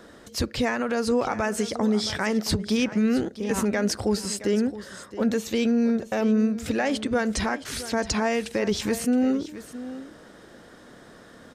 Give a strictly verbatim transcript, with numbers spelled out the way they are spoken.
zu kehren oder so, aber sich auch nicht reinzugeben, ist ein ganz großes Ding. Und deswegen ähm, vielleicht über einen Tag verteilt werde ich wissen,